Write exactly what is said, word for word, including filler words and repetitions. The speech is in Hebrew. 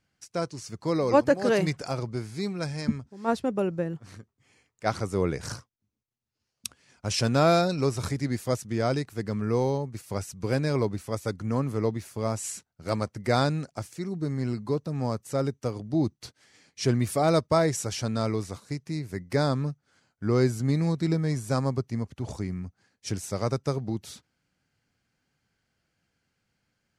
סטטוס וכל העולמות מתערבבים להם. ממש מבלבל. ככה זה הולך. השנה לא זכיתי בפרס ביאליק, וגם לא בפרס ברנר, לא בפרס עגנון ולא בפרס רמת גן, אפילו במלגות המועצה לתרבות של מפעל הפיס השנה לא זכיתי, וגם לא הזמינו אותי למיזם הבתים הפתוחים של שרת התרבות